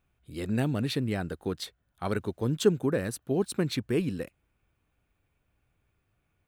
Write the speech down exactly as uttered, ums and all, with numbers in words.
என்ன மனுஷன்யா அந்த கோச்! அவருக்கு கொஞ்சம் கூட ஸ்போர்ட்ஸ்மேன்ஷிப்பே இல்ல.